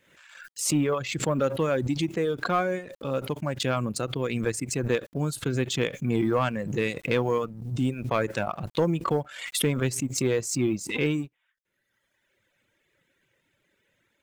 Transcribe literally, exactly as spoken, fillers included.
C E O și fondator al Digitail, care uh, tocmai ce a anunțat o investiție de unsprezece milioane de euro din partea Atomico. Este o investiție Series A.